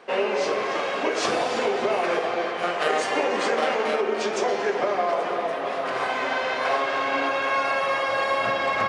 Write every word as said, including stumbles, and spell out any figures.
What y'all know about it? Explosion, I don't know what you're talking about.